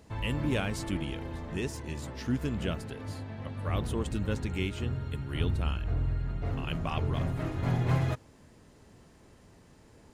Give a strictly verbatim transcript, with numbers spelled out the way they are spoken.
N B I Studios. This is Truth and Justice, a crowdsourced investigation in real time. I'm Bob Ruff.